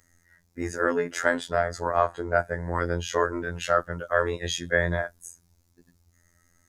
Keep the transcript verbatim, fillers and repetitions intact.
These early trench knives were often nothing more than shortened and sharpened army-issue bayonets.